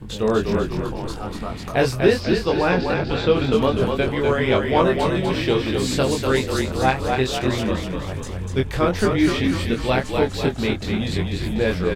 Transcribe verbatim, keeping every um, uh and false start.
Storage. As this is the last episode in the month of February, I wanted to do a show that celebrates Black History Month. The contributions that Black folks have made to music is immeasurable.